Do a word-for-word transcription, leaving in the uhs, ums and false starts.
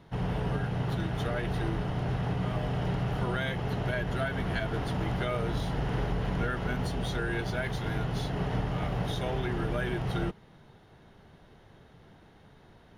or to try to um, correct bad driving habits, because there have been some serious accidents uh, solely related to